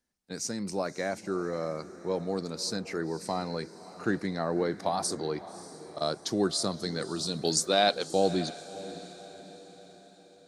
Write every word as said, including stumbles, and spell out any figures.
And it seems like after, uh, well, more than a century, we're finally creeping our way possibly uh, towards something that resembles that. If all these